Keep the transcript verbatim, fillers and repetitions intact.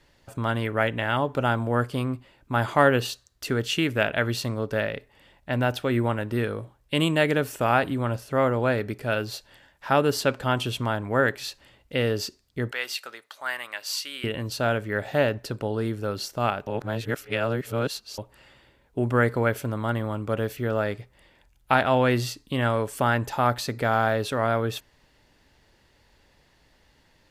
money right now, but I'm working my hardest to achieve that every single day. And that's what you want to do. Any negative thought, you want to throw it away, because how the subconscious mind works is you're basically planting a seed inside of your head to believe those thoughts. We'll break away from the money one, but if you're like, I always, you know, find toxic guys, or I always